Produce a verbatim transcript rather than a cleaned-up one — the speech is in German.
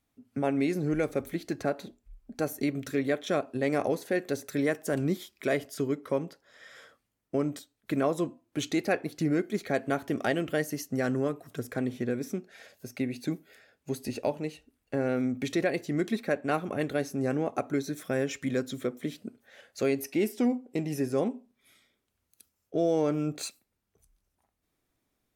man Mesenhöhler verpflichtet hat, dass eben Triljaca länger ausfällt, dass Triljaca nicht gleich zurückkommt. Und genauso besteht halt nicht die Möglichkeit nach dem einunddreißigsten Januar, gut, das kann nicht jeder wissen, das gebe ich zu, wusste ich auch nicht, ähm, besteht halt nicht die Möglichkeit, nach dem einunddreißigsten Januar ablösefreie Spieler zu verpflichten. So, jetzt gehst du in die Saison und